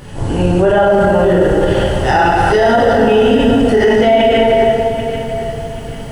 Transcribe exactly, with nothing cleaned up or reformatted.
What else is going to do? Um, still, to me, to this day,